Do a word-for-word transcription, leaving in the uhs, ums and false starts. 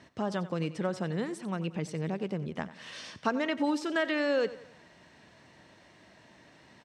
바 정권이 들어서는 상황이 발생을 하게 됩니다. 반면에 보우소나르